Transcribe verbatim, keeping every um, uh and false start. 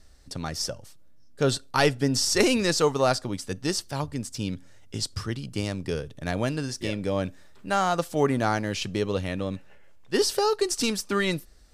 to myself, because I've been saying this over the last couple weeks, that this Falcons team is pretty damn good. And I went into this game yeah. going, nah, the 49ers should be able to handle them. This Falcons team's three and